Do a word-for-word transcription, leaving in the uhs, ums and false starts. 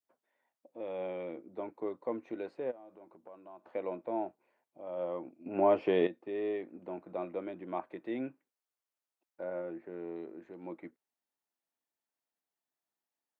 Heu, donc heu, comme tu le sais, hein, donc pendant très longtemps, heu, moi j'ai été donc dans le domaine du marketing. Heu, je je m'occupe